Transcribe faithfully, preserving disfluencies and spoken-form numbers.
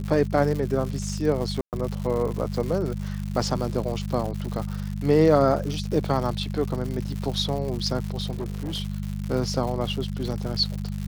pas épargner, mais d'investir sur un autre euh, bah, domaine, bah, ça ne m'interroge pas en tout cas. Mais euh, juste épargner un petit peu quand même, mes dix pour cent ou cinq pour cent de plus, euh, ça rend la chose plus intéressante.